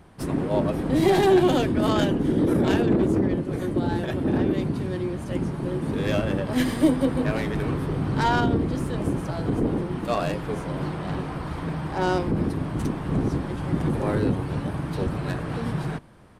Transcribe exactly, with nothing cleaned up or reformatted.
Oh god, I would be screwed as a live. I make too many mistakes with this. Yeah, yeah. How long have you been doing it for? Um, just since the start of the season. Oh, yeah, cool. So, yeah. Um, Why are you talking about?